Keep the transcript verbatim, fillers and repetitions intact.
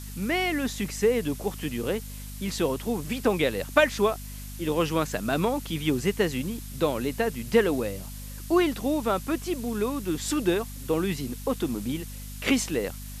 Mais le succès est de courte durée, il se retrouve vite en galère. Pas le choix, il rejoint sa maman qui vit aux États-Unis dans l'état du Delaware, où il trouve un petit boulot de soudeur dans l'usine automobile Chrysler.